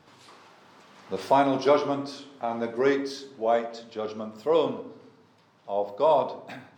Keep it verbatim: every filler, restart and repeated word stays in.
The final judgment and the great white judgment throne of God